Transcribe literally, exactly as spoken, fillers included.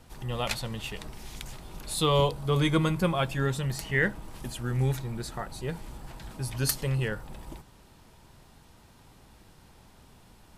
in your lap assignment sheet. So the ligamentum arteriosum is here. It's removed in this heart, yeah? It's this thing here.